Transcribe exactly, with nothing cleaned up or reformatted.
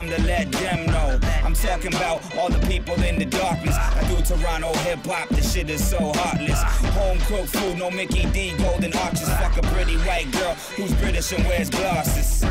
to let them know. I'm talking about all the people in the darkness. I do Toronto hip-hop, this shit is so heartless. Home-cooked food, no Mickey D, golden arches. Fuck a pretty white girl who's British and wears glasses.